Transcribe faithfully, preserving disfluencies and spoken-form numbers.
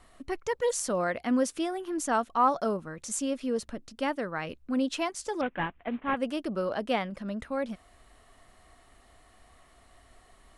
picked up his sword and was feeling himself all over to see if he was put together right when he chanced to look up and saw the Gigaboo again coming toward him.